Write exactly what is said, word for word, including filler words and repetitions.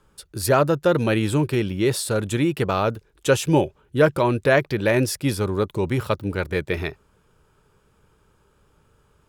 زیادہ تر مریضوں کے لیے سرجری کے بعد چشموں یا کانٹیکٹ لینز کی ضرورت کو بھی ختم کر دیتے ہیں۔